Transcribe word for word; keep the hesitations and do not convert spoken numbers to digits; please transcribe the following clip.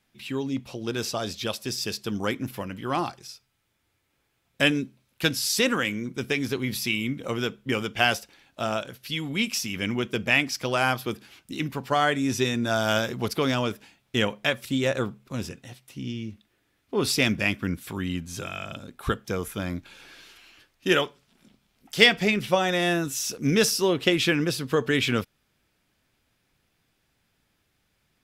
purely politicized justice system right in front of your eyes. And considering the things that we've seen over the, you know, the past uh, few weeks, even with the bank's collapse, with the improprieties in uh, what's going on with, you know, F T, or what is it? F T, what was Sam Bankman-Fried's uh, crypto thing? You know, campaign finance, mislocation and misappropriation of